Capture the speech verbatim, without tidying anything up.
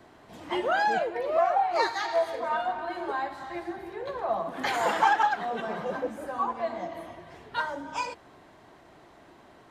And yeah, that will probably live stream her funeral. Oh my God, I'm so minutes. Um,